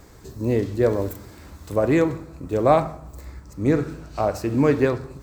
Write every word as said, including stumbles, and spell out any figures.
дней делал, творил дела, мир, а седьмой дел